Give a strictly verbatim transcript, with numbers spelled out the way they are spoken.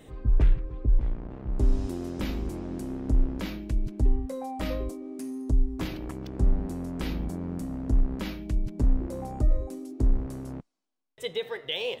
It's a different dance.